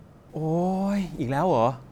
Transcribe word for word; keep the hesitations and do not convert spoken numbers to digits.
โอ้ยอีกแล้วเหรอ